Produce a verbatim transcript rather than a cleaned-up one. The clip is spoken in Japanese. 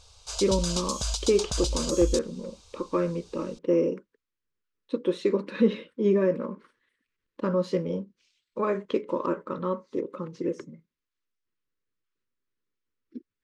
いろんなケーキとかのレベルも高いみたいで、ちょっと仕事以外の楽しみは結構あるかなっていう感じですね。